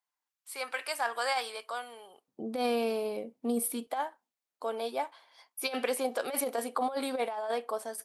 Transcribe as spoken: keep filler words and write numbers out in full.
Siempre que salgo de ahí de con de mi cita con ella, siempre siento, me siento así como liberada de cosas